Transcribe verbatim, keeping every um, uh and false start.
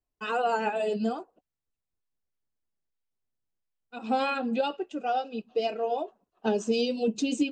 Ah, ¿no? Ajá, yo apachurraba a mi perro así muchísimo